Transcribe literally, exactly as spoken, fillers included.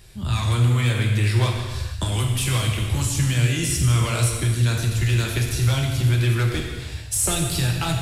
À renouer avec des joies en rupture avec le consumérisme, voilà ce que dit l'intitulé d'un festival qui veut développer cinq actes